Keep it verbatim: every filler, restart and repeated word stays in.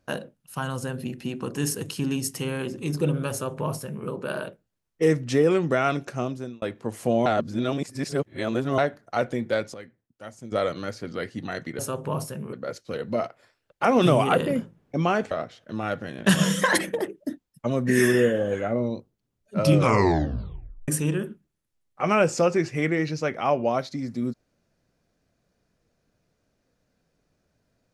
uh, Finals M V P, but this Achilles tear is, is going to mess up Boston real bad. If Jaylen Brown comes and like performs, you know, he's just like, I think that's like that sends out a message like he might be the, up Boston. the best player. But I don't know. Yeah. I think in my gosh, in my opinion, like, I'm gonna be real. Like, I don't. Uh, Do you know Celtics hater? I'm not a Celtics hater. It's just like I'll watch these dudes